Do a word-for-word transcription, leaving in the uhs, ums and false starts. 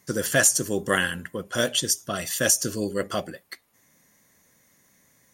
for the Festival brand were purchased by Festival Republic.